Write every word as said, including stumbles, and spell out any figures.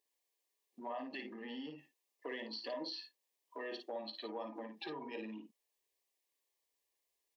one degree, for instance, corresponds to one point two millimeters.